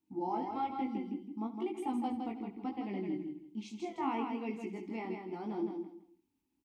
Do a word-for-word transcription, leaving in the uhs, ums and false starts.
Walmart ಅಲ್ಲಿ ಮಕ್ಕಳಿಗೆ ಸಂಬಂಧಪಟ್ಟ ಉತ್ಪನ್ನಗಳಲ್ಲಿ ಇಷ್ಟೆಲ್ಲ ಆಯ್ಕೆಗಳು ಸಿಗತ್ವೆ ಅಂತ ನಾನು